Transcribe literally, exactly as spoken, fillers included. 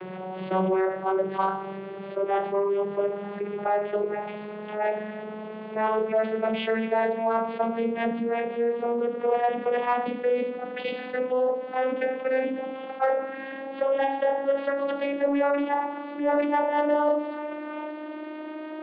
somewhere on the top, so that's where we'll put fifty-five kilograms. Alright, now guys, I'm sure you guys want something fancy right here, so let's go ahead and put a happy face on the face circle. I don't care what any part. So next step, let's circle the face that we already have. We already have that now.